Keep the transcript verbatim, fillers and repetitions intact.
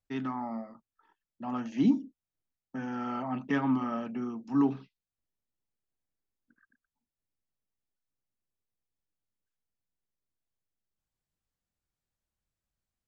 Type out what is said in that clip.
dans, dans la vie euh, en termes de boulot?